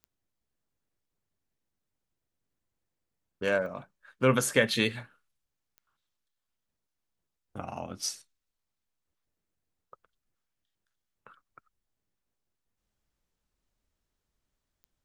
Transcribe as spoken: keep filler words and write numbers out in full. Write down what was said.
Yeah, a little bit sketchy. Oh, it's